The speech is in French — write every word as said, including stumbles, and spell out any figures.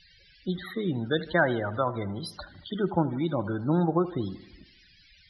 Il fait une belle carrière d'organiste qui le conduit dans de nombreux pays.